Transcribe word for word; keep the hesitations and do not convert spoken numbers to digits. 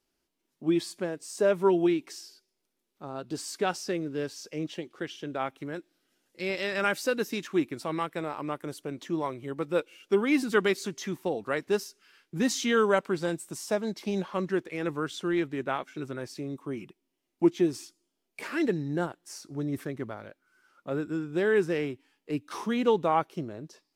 We've spent several weeks uh, discussing this ancient Christian document, and, and I've said this each week, and so I'm not gonna I'm not gonna spend too long here. But the the reasons are basically twofold, right? This this year represents the seventeen hundredth anniversary of the adoption of the Nicene Creed, which is kind of nuts when you think about it. Uh, there is a a creedal document